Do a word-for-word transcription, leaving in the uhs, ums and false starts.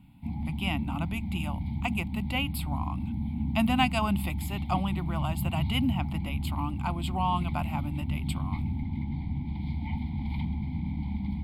Again, not a big deal. I get the dates wrong. And then I go and fix it, only to realize that I didn't have the dates wrong. I was wrong about having the dates wrong.